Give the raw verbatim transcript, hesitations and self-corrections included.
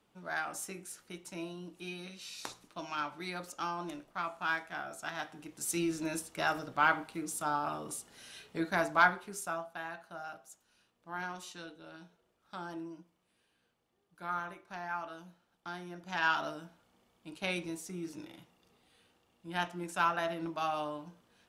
around six fifteen ish. Put my ribs on in the crock pot because I have to get the seasonings together, the barbecue sauce. It requires barbecue sauce, five cups, brown sugar, honey, garlic powder, onion powder, and Cajun seasoning. You have to mix all that in the bowl.